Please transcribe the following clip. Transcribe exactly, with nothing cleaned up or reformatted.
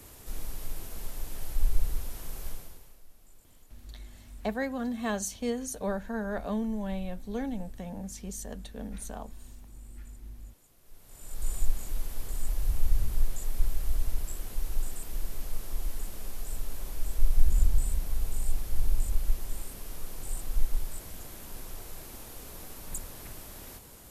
Everyone has his or her own way of learning things, he said to himself.